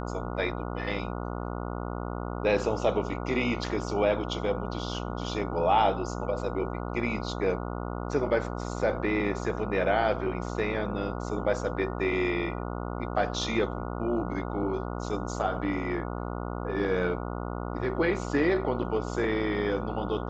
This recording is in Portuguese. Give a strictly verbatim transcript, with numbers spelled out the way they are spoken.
você não está indo bem, né? Você não sabe ouvir crítica, se o ego estiver muito desregulado, você não vai saber ouvir crítica, você não vai saber ser vulnerável em cena, você não vai saber ter empatia com o público, você não sabe é, reconhecer quando você não mandou